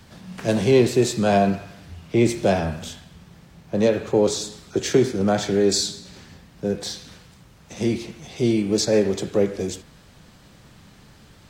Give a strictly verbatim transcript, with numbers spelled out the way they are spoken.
And here's this man, he's bound. And yet, of course, the truth of the matter is that he he was able to break those